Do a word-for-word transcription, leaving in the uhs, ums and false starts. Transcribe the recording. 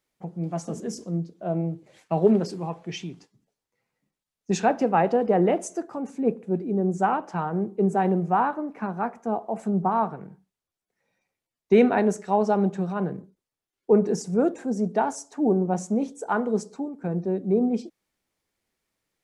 gucken, was das ist und ähm, warum das überhaupt geschieht. Sie schreibt hier weiter, der letzte Konflikt wird Ihnen Satan in seinem wahren Charakter offenbaren, dem eines grausamen Tyrannen. Und es wird für Sie das tun, was nichts anderes tun könnte, nämlich